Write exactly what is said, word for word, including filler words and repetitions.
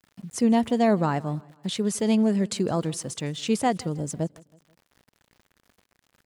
Soon after their arrival, as she was sitting with her two elder sisters, she said to Elizabeth,